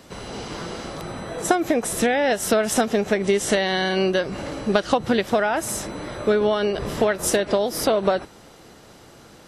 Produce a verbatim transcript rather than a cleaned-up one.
something stress or something like this, and but hopefully for us we won fourth set also, but